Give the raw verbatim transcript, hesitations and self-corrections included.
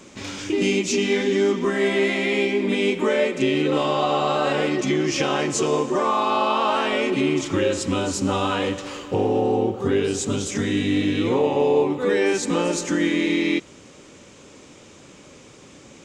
Each year you bring me great delight. You shine so bright each Christmas night. Oh, Christmas tree, oh, Christmas tree.